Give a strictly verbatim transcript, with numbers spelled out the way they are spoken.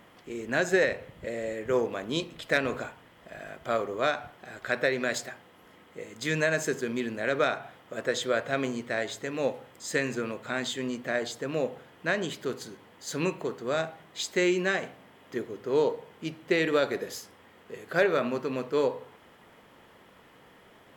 なぜローマに来たのか、パウロは語りました。じゅうなな節を見るならば、私は民に対しても先祖の慣習に対しても何一つ背くことはしていないということを言っているわけです。彼はもともと